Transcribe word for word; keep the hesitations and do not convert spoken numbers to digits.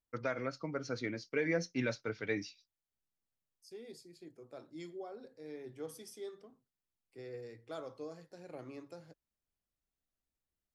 Dar las conversaciones previas y las preferencias. Sí, sí, sí, total. Igual, eh, yo sí siento que, claro, todas estas herramientas